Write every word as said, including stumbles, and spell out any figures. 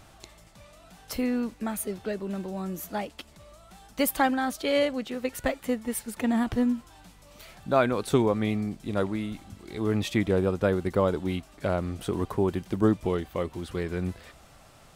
two massive global number ones. Like, this time last year, would you have expected this was going to happen? No, not at all. I mean, you know, we, we were in the studio the other day with the guy that we um, sort of recorded the Rude Boy vocals with, and